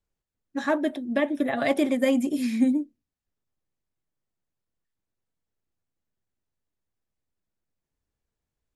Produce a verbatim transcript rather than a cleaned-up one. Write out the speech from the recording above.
محبة تبان في الأوقات اللي زي دي.